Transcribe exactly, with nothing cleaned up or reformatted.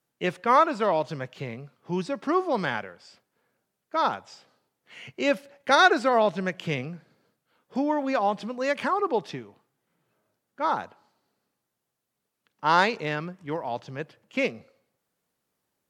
If God is our ultimate king, whose approval matters? God's. If God is our ultimate king, who are we ultimately accountable to? God. I am your ultimate king.